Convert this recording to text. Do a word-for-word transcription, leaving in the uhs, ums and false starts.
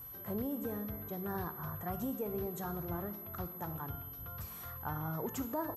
комедия жана трагедия деген жанрлары калыптанган. Учурда